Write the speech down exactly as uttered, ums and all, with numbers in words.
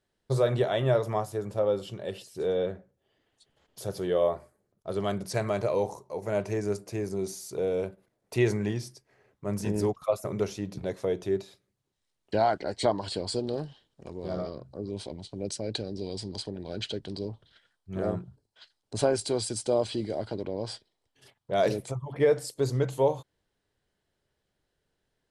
Ich muss sagen, die Einjahresmaster hier sind teilweise schon echt, äh, ist halt so, ja. Also mein Dozent meinte auch, auch wenn er Thesis, Thesis, äh, Thesen liest, man sieht Mhm. so krass einen Unterschied in der Qualität. Ja, k- klar, macht ja auch Sinn, ne? Ja, Aber also was von der Zeit her und sowas und was man dem reinsteckt und so. Ja. ja. Das heißt, du hast jetzt da viel geackert oder was? Ja, Bis ich jetzt. versuche jetzt bis Mittwoch